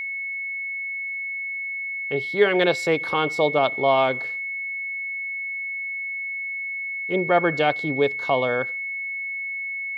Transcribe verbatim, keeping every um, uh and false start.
And here I'm going to say console.log in rubber ducky with color